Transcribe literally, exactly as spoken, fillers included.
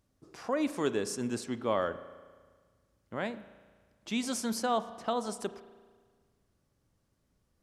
Pray for this in this regard, right? Jesus himself tells us to